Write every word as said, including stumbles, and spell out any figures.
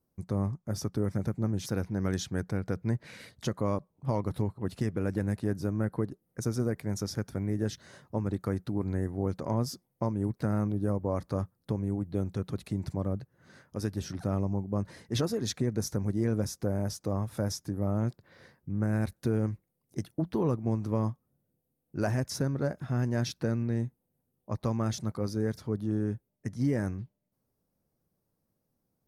ezt a történetet nem is szeretném elismételtetni, csak a hallgatók, hogy képbe legyenek, jegyzem meg, hogy ez az ezerkilencszázhetvennégyes amerikai turné volt az, ami után ugye a Barta Tomi úgy döntött, hogy kint marad az Egyesült Államokban. És azért is kérdeztem, hogy élvezte ezt a fesztivált, mert egy utólag mondva lehet szemre hányást tenni a Tamásnak azért, hogy egy ilyen